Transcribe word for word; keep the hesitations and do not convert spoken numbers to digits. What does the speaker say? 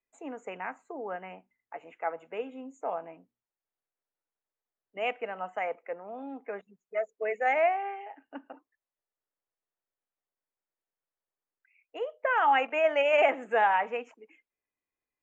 Sim, não sei na sua, né? A gente ficava de beijinho só, né? Né, porque na nossa época não porque hoje em dia as coisa é Então, aí beleza, a gente